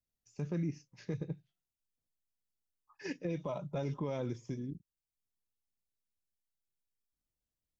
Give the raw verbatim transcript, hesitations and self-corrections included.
Sé feliz. Epa, tal cual, sí.